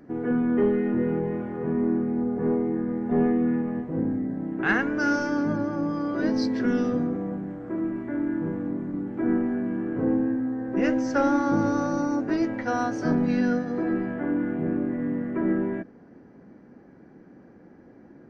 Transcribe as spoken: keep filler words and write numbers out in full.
I know it's true. It's all because of you.